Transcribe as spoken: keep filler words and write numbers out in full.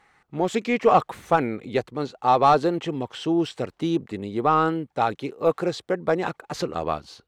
موسیقی چھُ اکھ فن یتھ منٛز آوازن چھِ مخصوٗص ترتیٖب دِنہٕ یِوان تاکہِ ٲخرس پٮ۪ٹھ بنہِ اکھ اصل آواز۔